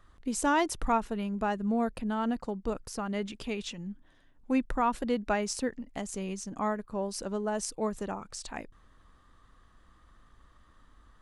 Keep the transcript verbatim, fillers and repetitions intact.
Besides profiting by the more canonical books on education, we profited by certain essays and articles of a less orthodox type.